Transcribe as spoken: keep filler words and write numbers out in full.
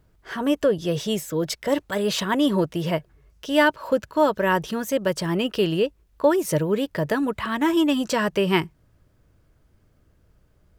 हमें तो यही सोचकर परेशानी होती है कि आप खुद को अपराधियों से बचाने के लिए कोई ज़रूरी कदम उठाना ही नहीं चाहते हैं।